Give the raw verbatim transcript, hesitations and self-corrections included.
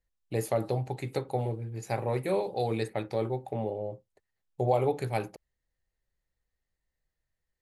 ¿Les faltó un poquito como de desarrollo o les faltó algo como, hubo algo que faltó?